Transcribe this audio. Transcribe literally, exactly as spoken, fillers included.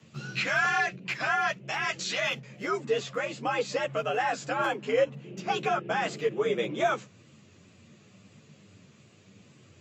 Cut! Cut! That's it! You've disgraced my set for the last time, kid. Take up basket weaving. You're